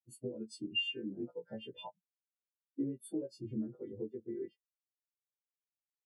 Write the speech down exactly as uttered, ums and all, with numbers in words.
从我的寝室门口开始跑，因为出了寝室门口以后就会有